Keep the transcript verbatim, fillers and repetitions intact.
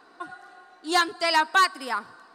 y ante la patria.